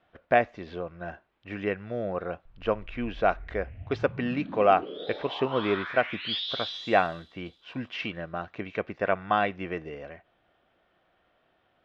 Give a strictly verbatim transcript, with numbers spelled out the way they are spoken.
Pattison, Julianne Moore, John Cusack. Questa pellicola è forse uno dei ritratti più strazianti sul cinema che vi capiterà mai di vedere.